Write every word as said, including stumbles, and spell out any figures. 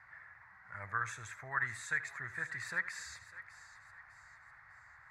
uh, verses forty-six through fifty-six.